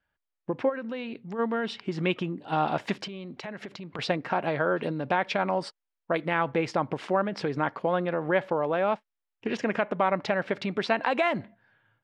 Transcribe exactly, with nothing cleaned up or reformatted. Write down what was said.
Reportedly, rumors, he's making uh, a fifteen, ten or fifteen percent cut, I heard, in the back channels right now based on performance, so he's not calling it a riff or a layoff. They're just going to cut the bottom ten or fifteen percent again.